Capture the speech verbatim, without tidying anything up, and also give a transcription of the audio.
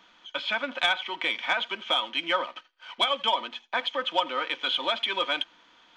A seventh astral gate has been found in Europe. While dormant, experts wonder if the celestial event